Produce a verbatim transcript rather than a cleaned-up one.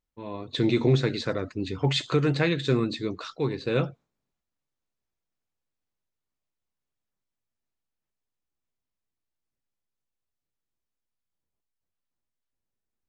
어, 전기공사 기사라든지 혹시 그런 자격증은 지금 갖고 계세요?